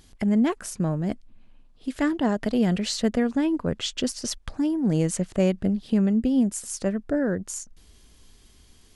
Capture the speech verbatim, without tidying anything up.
And the next moment, he found out that he understood their language just as plainly as if they had been human beings instead of birds.